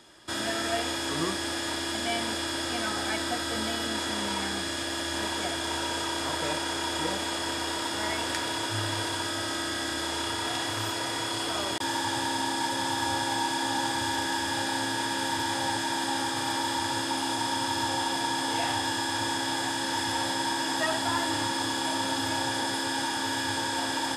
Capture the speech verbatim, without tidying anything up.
right? Mm-hmm. And then, you know, I put the names in there like this. Okay, cool. Alright. So. Yeah. Is that fun?